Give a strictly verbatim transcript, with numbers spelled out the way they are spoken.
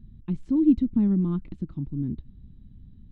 I saw he took my remark as a compliment.